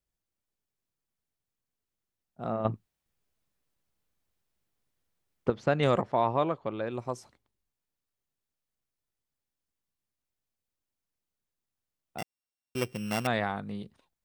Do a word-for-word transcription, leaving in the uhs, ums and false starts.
اه. طب ثانية، هو رفعها لك ولا ايه اللي حصل؟ لك ان انا يعني